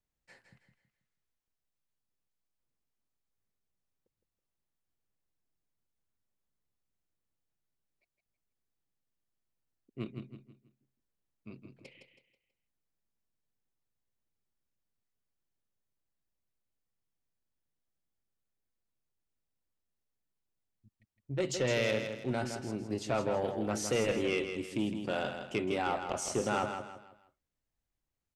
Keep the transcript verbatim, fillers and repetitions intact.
Mm, mm, mm, mm, mm. Invece una, un- diciamo, una serie di film che mi ha appassionato